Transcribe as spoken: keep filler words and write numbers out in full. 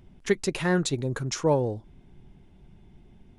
strict accounting and control.